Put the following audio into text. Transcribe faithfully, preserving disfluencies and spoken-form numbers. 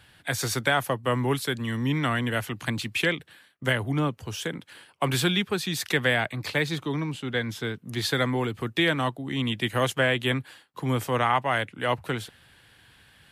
Altså, så derfor bør målsætningen jo i mine øjne i hvert fald principielt være hundrede procent. Om det så lige præcis skal være en klassisk ungdomsuddannelse, vi sætter målet på, det er nok uenig. Det kan også være igen, kunne man få et arbejde i opkvalificering